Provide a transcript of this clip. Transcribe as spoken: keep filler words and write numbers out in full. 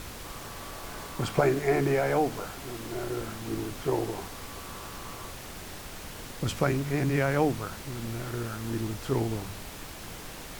was playing Andy Ioba. And uh, we would throw, uh, was playing Andy Ioba. And uh, we would throw uh,